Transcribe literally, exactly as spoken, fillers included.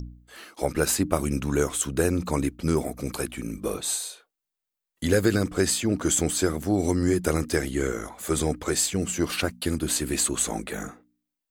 remplacée par une douleur soudaine quand les pneus rencontraient une bosse. Il avait l'impression que son cerveau remuait à l'intérieur, faisant pression sur chacun de ses vaisseaux sanguins.